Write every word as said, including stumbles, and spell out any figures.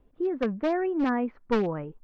He is a very nice boy.